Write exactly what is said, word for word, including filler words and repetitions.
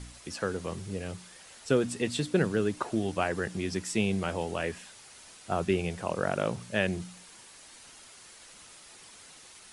He's heard of them, you know? So it's it's just been a really cool, vibrant music scene my whole life, uh, being in Colorado. And